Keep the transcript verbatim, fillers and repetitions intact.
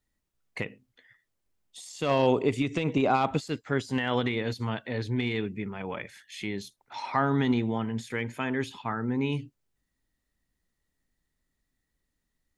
Okay. So if you think the opposite personality as my as me, it would be my wife. She is harmony one in Strength Finders. Harmony.